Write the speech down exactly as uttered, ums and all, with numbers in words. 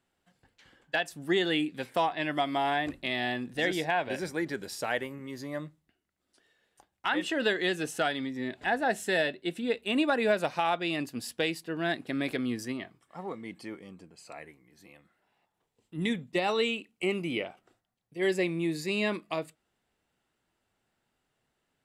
That's really the thought entered my mind, and there this, you have it. Does this lead to the Sighting Museum? I'm it, sure there is a sighting museum. As I said, if you anybody who has a hobby and some space to rent can make a museum. I wouldn't be too into the sighting museum. New Delhi, India. There is a museum of